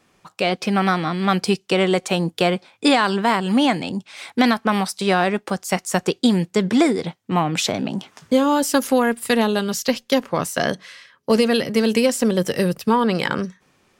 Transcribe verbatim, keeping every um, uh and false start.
till någon annan man tycker eller tänker i all välmening. Men att man måste göra det på ett sätt så att det inte blir momshaming. Ja, så får föräldern att sträcka på sig. Och det är väl det, är väl det som är lite utmaningen.